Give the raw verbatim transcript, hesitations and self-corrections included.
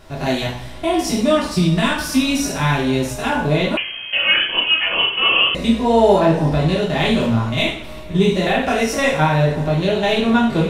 El señor Sinapsis, ahí está, bueno. Tipo al compañero de Iron Man, ¿eh? Literal parece al compañero de Iron Man que